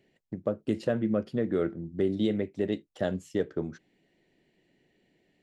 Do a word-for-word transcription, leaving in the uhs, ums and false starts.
Bak geçen bir makine gördüm. Belli yemekleri kendisi yapıyormuş.